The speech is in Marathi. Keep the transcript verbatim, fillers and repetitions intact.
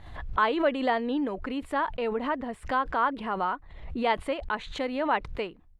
आईवडिलांनी नोकरीचा एवढा धसका का घ्यावा, याचे आश्चर्य वाटते.